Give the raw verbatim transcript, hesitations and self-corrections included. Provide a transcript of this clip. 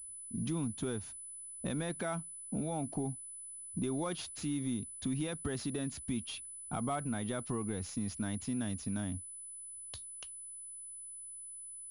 June twelfth. Emeka Nwonko dey watch T V to hear president speech about Naija progress since nineteen ninety-nine.